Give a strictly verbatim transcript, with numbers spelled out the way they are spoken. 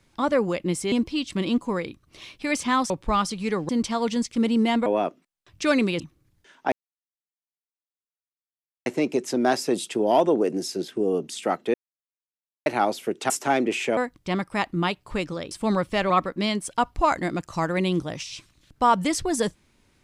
other witnesses in the impeachment inquiry. Here's House Prosecutor Intelligence Committee member oh, uh, joining me. I, I think it's a message to all the witnesses who obstructed the White House for t- time to show. Democrat Mike Quigley, former federal Robert Mintz, a partner at McCarter and English. Bob, this was a